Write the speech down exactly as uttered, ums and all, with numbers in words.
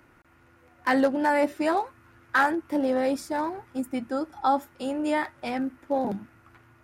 Alumna de Film and Television Institute of India en Pune.